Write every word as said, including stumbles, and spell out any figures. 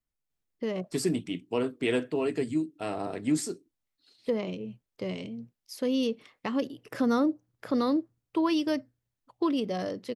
对就是你比别人别人多了一个优呃优势。对对，所以然后可能可能多一个护理的这